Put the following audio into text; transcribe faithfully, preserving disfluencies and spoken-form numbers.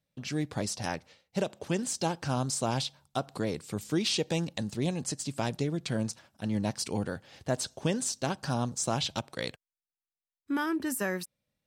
luxury price tag. Hit up quince.com slash upgrade for free shipping and three sixty-five day returns on your next order. That's quince.com slash upgrade. Mom deserves